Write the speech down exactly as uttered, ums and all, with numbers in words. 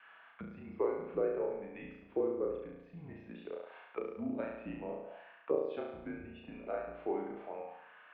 beziehungsweise vielleicht auch in den nächsten Folgen, weil ich bin ziemlich sicher, dass so ein Thema das schaffen will, nicht in eine Folge von